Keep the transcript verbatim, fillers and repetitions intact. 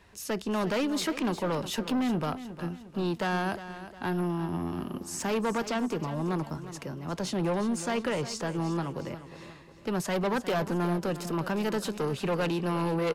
先のだいぶ初期の頃、初期メンバーにいた、あのー、サイババちゃんっていう、まあ、女の子なんですけどね、私のよんさいくらい下の女の子で、で、まあ、サイババっていうあだ名の通り、ちょっとまあ髪型ちょっと広がりの上